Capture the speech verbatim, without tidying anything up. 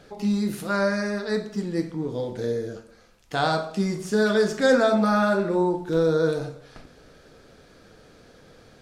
Petit frère et petit les courants d'air, ta petite sœur, est-ce qu'elle a mal au cœur?